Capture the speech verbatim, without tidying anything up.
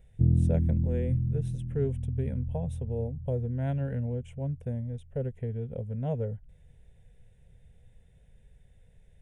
Secondly, this is proved to be impossible by the manner in which one thing is predicated of another.